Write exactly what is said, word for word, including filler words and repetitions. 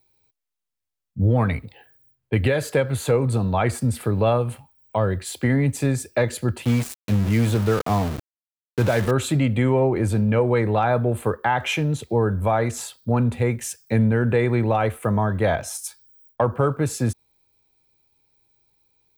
Warning: the guest episodes on License for Love are experiences, expertise, and views of their own. The Diversity Duo is in no way liable for actions or advice one takes in their daily life from our guests. Our purpose is